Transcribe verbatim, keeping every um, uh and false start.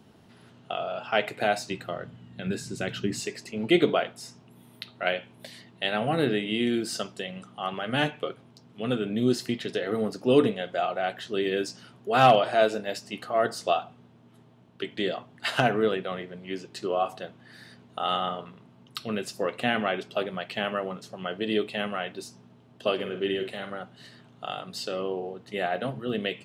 uh, high capacity card, and this is actually sixteen gigabytes, right? And I wanted to use something on my MacBook. One of the newest features that everyone's gloating about actually is, wow, it has an S D card slot. Big deal. I really don't even use it too often. Um, when it's for a camera, I just plug in my camera. When it's for my video camera, I just plug in the video camera. Um, so yeah, I don't really make